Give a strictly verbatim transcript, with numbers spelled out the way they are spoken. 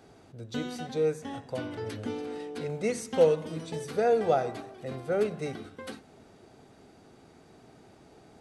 the gypsy jazz accompaniment. In this chord, which is very wide and very deep,